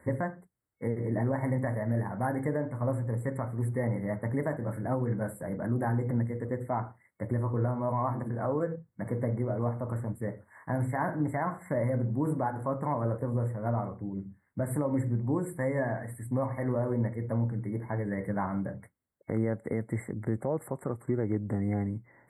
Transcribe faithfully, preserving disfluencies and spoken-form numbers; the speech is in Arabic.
تكلفة الالواح اللي انت هتعملها. بعد كده انت خلاص انت مش هتدفع فلوس تاني، هي التكلفه هتبقى في الاول بس، هيبقى لود عليك انك انت تدفع التكلفه كلها مره واحده في الاول، انك انت تجيب الواح طاقه شمسيه. انا مش عارف مش عارف هي بتبوظ بعد فتره ولا بتفضل شغاله على طول، بس لو مش بتبوظ فهي استثمار حلو قوي انك انت ممكن تجيب حاجه زي كده عندك. هي بت- هي بتش- بتقعد فترة طويلة جدا يعني.